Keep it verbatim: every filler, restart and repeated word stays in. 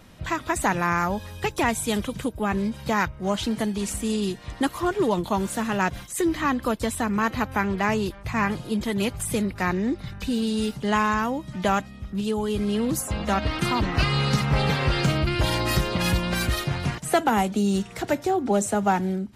ภาคภาษาลาวกระจายเสียงทุกๆวันจากวอชิงตันดีซีนครหลวงของสหรัฐซึ่งท่านก็จะสามารถรับฟังได้ทางอินเทอร์เน็ตเช่นกันที่ ลาว ดอท วี โอ เอ นิวส์ ดอท คอม สบายดีข้าพเจ้าบัวสวรรค์